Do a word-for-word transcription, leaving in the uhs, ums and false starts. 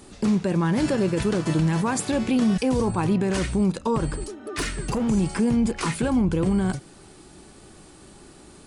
În permanentă legătură cu dumneavoastră prin europa liberă punct org. Comunicând, aflăm împreună